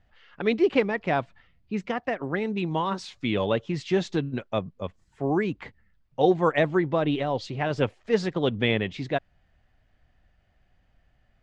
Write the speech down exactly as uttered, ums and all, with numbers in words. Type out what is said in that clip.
I mean, D K Metcalf, he's got that Randy Moss feel. Like he's just a, a, a freak over everybody else. He has a physical advantage. He's got